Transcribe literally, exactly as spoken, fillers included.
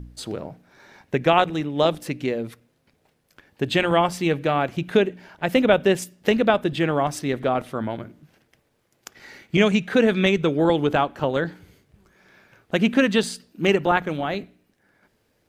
will. The godly love to give. The generosity of God. He could, I think about this, think about the generosity of God for a moment. You know, he could have made the world without color. Like he could have just made it black and white.